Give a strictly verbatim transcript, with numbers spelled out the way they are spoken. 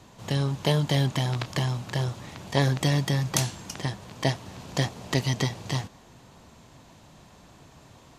Down, down, down, down, down, down, down, down, down, down, down, down, down, down, down.